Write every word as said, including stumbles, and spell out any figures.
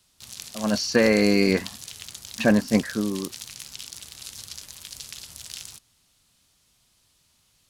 I want to say, I'm trying to think who.